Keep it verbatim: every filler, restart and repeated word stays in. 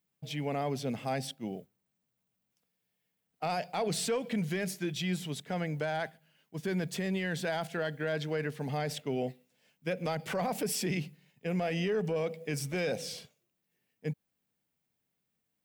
when I was in high school. I, I was so convinced that Jesus was coming back within the ten years after I graduated from high school that my prophecy in my yearbook is this.